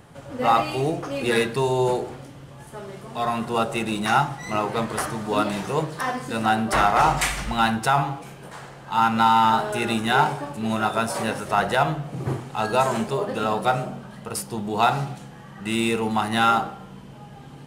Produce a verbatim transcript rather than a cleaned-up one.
pelaku, yaitu orang tua tirinya, melakukan persetubuhan itu dengan cara mengancam anak tirinya menggunakan senjata tajam agar untuk dilakukan persetubuhan di rumahnya